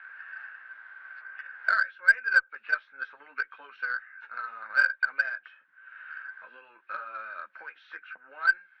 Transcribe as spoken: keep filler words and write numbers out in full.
Alright, so I ended up adjusting this a little bit closer. Uh, I'm at a little uh, point six one.